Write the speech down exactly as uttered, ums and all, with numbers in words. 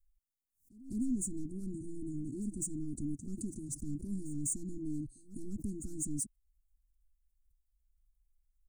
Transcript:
Edellisenä vuonna Raine oli irtisanoutunut vakituistaan Pohjolan Sanomiin ja Lapin Kansansuunnasta.